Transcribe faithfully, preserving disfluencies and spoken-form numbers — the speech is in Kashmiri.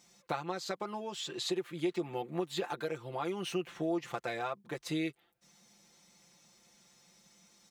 تَتھ منٛز سپن اوس صرف ییٚتہِ موٚنگمُت زِ اگر ہمایوٗن سُنٛد فوج فتح یاب گژھِ